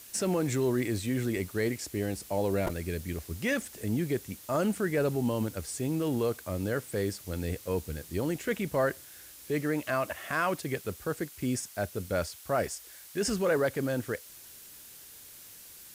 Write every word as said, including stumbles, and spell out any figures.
Someone jewelry is usually a great experience all around. They get a beautiful gift, and you get the unforgettable moment of seeing the look on their face when they open it. The only tricky part, figuring out how to get the perfect piece at the best price. This is what I recommend for